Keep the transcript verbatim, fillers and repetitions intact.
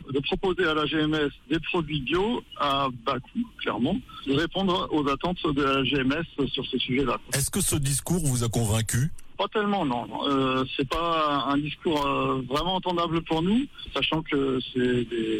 de proposer à la G M S des produits bio à bas coût, clairement, de répondre aux attentes de la G M S sur ce sujet-là. Est-ce que ce discours vous a convaincu ? Pas tellement, non. Euh, c'est pas un discours euh, vraiment entendable pour nous, sachant que c'est des